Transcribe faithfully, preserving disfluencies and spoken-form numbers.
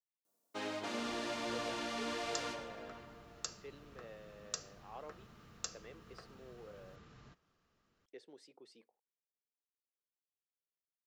فيلم آه، عربي، تمام، اسمه آه، اسمه سيكو سيكو.